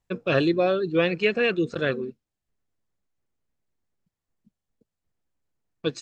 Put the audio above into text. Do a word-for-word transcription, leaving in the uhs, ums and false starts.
पहली बार ज्वाइन किया था या दूसरा है कोई? अच्छा।